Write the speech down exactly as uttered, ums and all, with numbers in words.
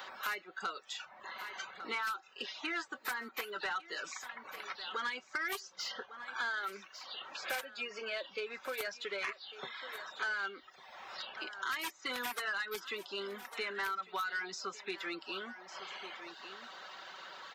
Hydra Coach. Now, here's the fun thing about this. When I first um, started using it day before yesterday, um, I assumed that I was drinking the amount of water I'm supposed to be drinking.